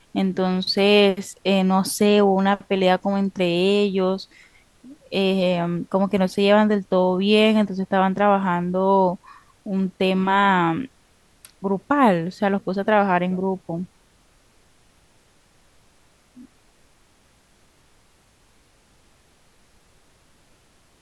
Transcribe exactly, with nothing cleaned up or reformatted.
Entonces, eh, no sé, hubo una pelea como entre ellos, eh, como que no se llevan del todo bien, entonces estaban trabajando un tema grupal, o sea, los puse a trabajar en grupo.